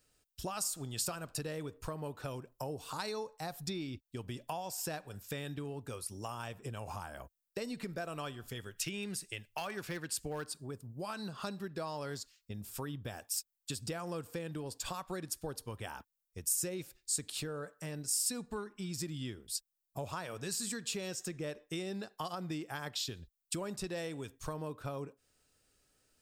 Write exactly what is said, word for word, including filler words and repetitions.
Plus, when you sign up today with promo code Ohio F D, you'll be all set when FanDuel goes live in Ohio. Then you can bet on all your favorite teams in all your favorite sports with one hundred dollars in free bets. Just download FanDuel's top-rated sportsbook app. It's safe, secure, and super easy to use. Ohio, this is your chance to get in on the action. Join today with promo code